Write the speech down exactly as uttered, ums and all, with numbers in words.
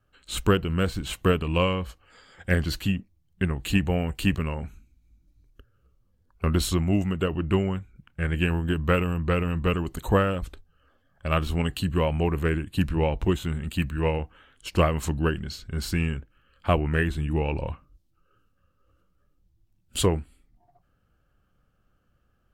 spread the message, spread the love, and just keep, you know, keep on keeping on. You know, this is a movement that we're doing. And again, we'll get better and better and better with the craft. And I just want to keep you all motivated, keep you all pushing, and keep you all striving for greatness and seeing how amazing you all are. So